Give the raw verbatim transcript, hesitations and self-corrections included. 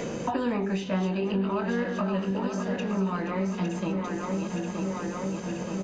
Popular in Christianity in honor of the Holy Sepulchre martyrs and saints.